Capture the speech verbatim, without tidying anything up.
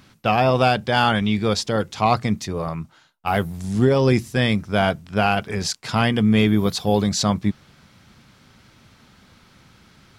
dial that down and you go start talking to them, I really think that that is kind of maybe what's holding some people.